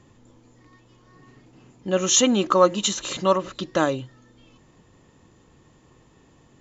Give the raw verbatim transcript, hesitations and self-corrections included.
нарушение экологических норм в китае